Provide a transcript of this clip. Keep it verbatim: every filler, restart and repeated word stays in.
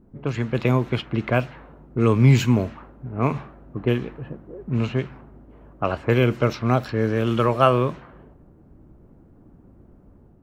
Siempre tengo que explicar lo mismo, ¿no? Porque, no sé, al hacer el personaje del drogado,